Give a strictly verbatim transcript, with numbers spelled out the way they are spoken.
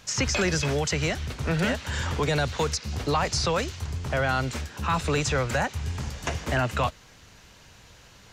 Six litres of water here. Mm-hmm. Yeah. We're going to put light soy, around half a litre of that. And I've got